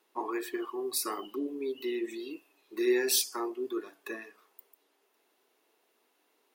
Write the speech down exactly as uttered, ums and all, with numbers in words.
En référence à Bhumi Devi, déesse hindoue de la terre.